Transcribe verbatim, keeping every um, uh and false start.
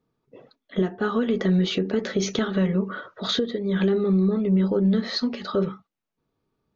La parole est à Monsieur Patrice Carvalho, pour soutenir l'amendement numéro neuf cent quatre-vingts.